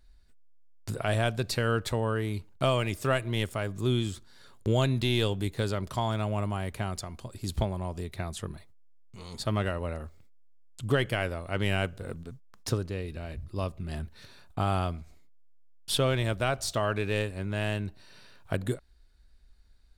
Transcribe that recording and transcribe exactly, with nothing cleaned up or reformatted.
I had the territory. Oh, and he threatened me if I lose one deal because I'm calling on one of my accounts, I'm pu- he's pulling all the accounts from me. Mm. So I'm like, all right, whatever. Great guy, though. I mean, I uh, till the day he died, loved the man. Um, so anyhow, that started it. And then I'd go,